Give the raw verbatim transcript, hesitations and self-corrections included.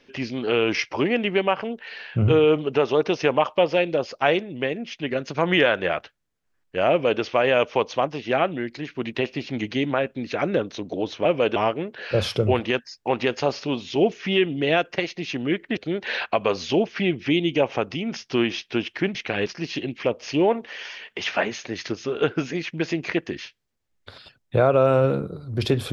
diesen äh, Sprüngen, die wir machen, Mhm. ähm, da sollte es ja machbar sein, dass ein Mensch eine ganze Familie ernährt. Ja, weil das war ja vor zwanzig Jahren möglich, wo die technischen Gegebenheiten nicht annähernd so groß war, weil die waren. Das stimmt. Und jetzt, und jetzt hast du so viel mehr technische Möglichkeiten, aber so viel weniger Verdienst durch, durch künstliche Inflation. Ich weiß nicht, das äh, sehe ich ein bisschen kritisch. Ja, da besteht